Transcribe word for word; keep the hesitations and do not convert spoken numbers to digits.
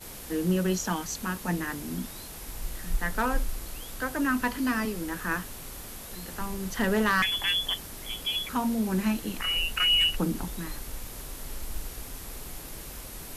หรือมี resource มากกว่านั้นแต่ก็ก็กำลังพัฒนาอยู่นะคะมันก็ต้องใช้เวลาข้อมูลให้ เอ ไอ ผลออกมา